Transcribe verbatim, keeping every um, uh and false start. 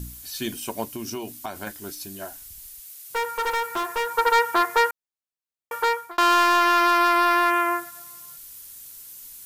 s'ils seront toujours avec le Seigneur.